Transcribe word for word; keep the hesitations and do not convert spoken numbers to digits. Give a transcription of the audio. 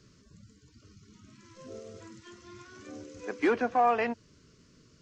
The beautiful in